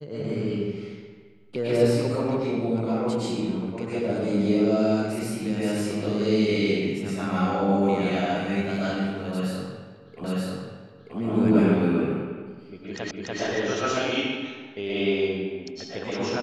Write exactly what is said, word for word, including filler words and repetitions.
eh, que debe ser como tipo un arroz chino, porque también lleva, qué sé yo, pedacito de zanahoria, vegetales y todo eso. Es muy bueno, muy bueno. Mi- Fíjate, fíjate, nosotros aquí eh, tenemos una